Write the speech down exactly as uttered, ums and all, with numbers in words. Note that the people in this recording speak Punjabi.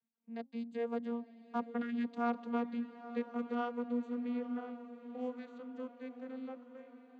ਨਤੀਜੇ ਵਜੋਂ ਆਪਣਾ ਯਥਾਰਥਵਾਦੀ ਤੇ ਅਗਾਂਹ ਵਧੂ ਜ਼ਮੀਰ ਨਾਲ ਉਹ ਵੀ ਸਮਝੌਤੇ ਕਰਨ ਲੱਗ ਪਏ।